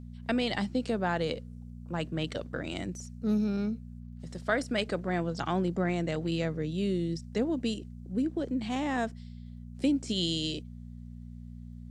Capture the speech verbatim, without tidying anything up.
I mean, I think about it like makeup brands. Mm-hmm. If the first makeup brand was the only brand that we ever used, there would be, we wouldn't have Fenty,